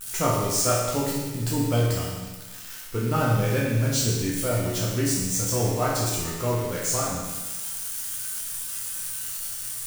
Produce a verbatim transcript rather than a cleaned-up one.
Travellers sat talking until bedtime, but neither made any mention of the affair which had recently set all the Writers to agog with excitement.